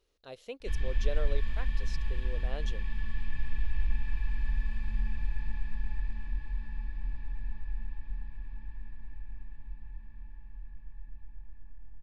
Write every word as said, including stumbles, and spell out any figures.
I think it's more generally practiced than you imagine.